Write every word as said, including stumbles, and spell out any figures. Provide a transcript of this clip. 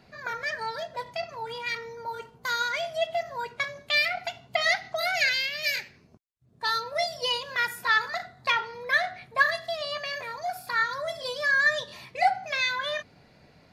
Mà má ngửi được cái mùi hành, mùi tỏi với cái mùi tanh cá chắc chết quá à. Còn quý vị mà sợ mất chồng đó, đối với em em không có sợ quý vị ơi. Lúc nào em